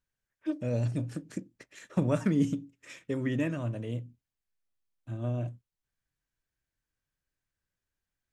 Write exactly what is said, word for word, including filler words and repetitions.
เออผมว่ามี เอ็ม วี แน่นอนอันนี้อ่า